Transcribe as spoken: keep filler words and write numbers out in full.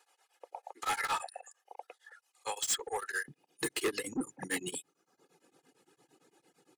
Bahram also ordered the killing of many.